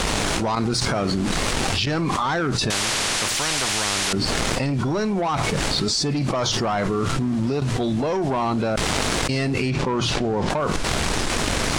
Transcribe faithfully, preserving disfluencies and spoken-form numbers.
Rhonda's cousin, Jim Ireton, a friend of Rhonda's, and Glenn Watkins, a city bus driver who lived below Rhonda in a first-floor apartment.